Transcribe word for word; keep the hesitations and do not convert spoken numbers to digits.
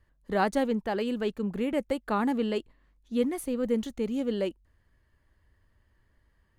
ராஜாவின் தலையில் வைக்கும் கிரீடத்தைக் காணவில்லை, என்ன செய்வதென்று தெரியவில்லை.